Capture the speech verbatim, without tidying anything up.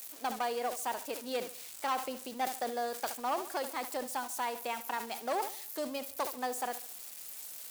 đầm bay rộng sạt thiệt nhiên cao pi pi nật từ lơ tật nóm khơi thay chôn sang say tàng pram mẹ nú cứ miền tục nơi sạt